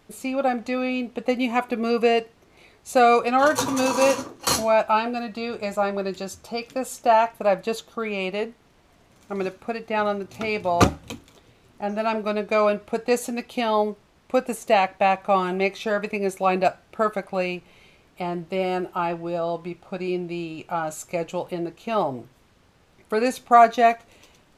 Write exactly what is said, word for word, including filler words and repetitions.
See what I'm doing? But then you have to move it. So in order to move it, what I'm going to do is I'm going to just take this stack that I've just created. I'm going to put it down on the table. And then I'm going to go and put this in the kiln, put the stack back on, make sure everything is lined up perfectly. And then I will be putting the uh, schedule in the kiln. For this project,